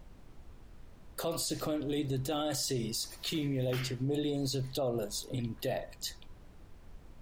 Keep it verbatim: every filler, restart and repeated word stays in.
Consequently, the diocese accumulated millions of dollars in debt.